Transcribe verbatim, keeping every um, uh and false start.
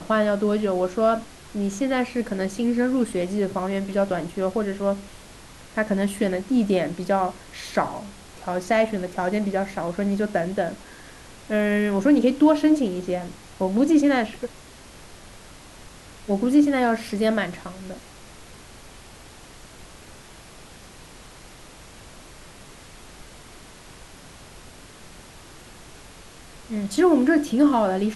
换要多久？我说你现在是可能新生入学季的房源比较短缺，或者说他可能选的地点比较少，条筛选的条件比较少，我说你就等等。嗯，我说你可以多申请一些，我估计现在是，我估计现在要时间蛮长的。嗯，其实我们这挺好的，离